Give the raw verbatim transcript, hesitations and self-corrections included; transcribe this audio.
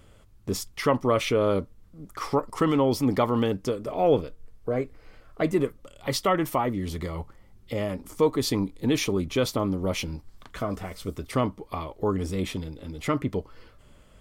this Trump Russia, cr- criminals in the government, uh, all of it, right? I did it. I started five years ago and focusing initially just on the Russian contacts with the Trump uh, organization and, and the Trump people.